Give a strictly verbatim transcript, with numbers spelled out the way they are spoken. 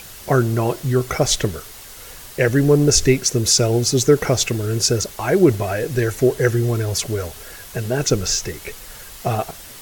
are not your customer. Everyone mistakes themselves as their customer and says, I would buy it, therefore everyone else will. And that's a mistake. Uh,